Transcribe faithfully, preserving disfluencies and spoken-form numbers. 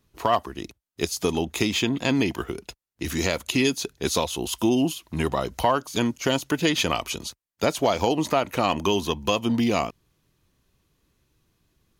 Property, it's the location and neighborhood. If you have kids, it's also schools, nearby parks, and transportation options. That's why Homes dot com goes above and beyond.